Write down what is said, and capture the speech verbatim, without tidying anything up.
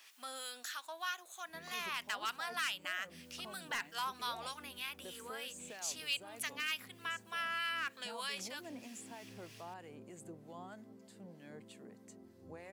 มึงเขาก็ว่าทุกคนนั่นแหละแต่ว่าเมื่อไหร่นะที่มึงแบบลองมองโลกในแง่ดีเว้ยชีวิตมึงจะง่ายขึ้นมากๆเลยเว้ยเชื่อ